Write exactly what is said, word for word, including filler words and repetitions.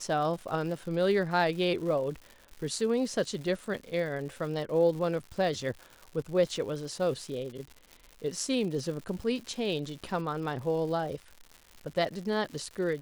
itself on the familiar Highgate road, pursuing such a different errand from that old one of pleasure with which it was associated. It seemed as if a complete change had come on my whole life, but that did not discourage